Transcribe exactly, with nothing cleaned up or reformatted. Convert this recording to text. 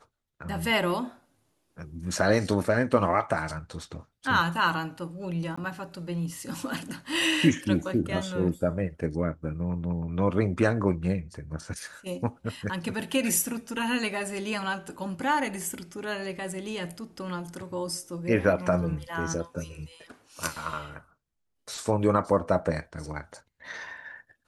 Um, Davvero? Salento, Salento no, a Taranto sto. Sì, Ah, Taranto, Puglia, ma hai fatto benissimo, guarda, sì, tra sì, sì, qualche anno... assolutamente, guarda, non, non- non rimpiango niente. Ma... Sì, anche perché ristrutturare le case lì è un altro... comprare e ristrutturare le case lì è tutto un altro costo che non a Esattamente, Milano, quindi... esattamente. Ah, sfondi una porta aperta, guarda.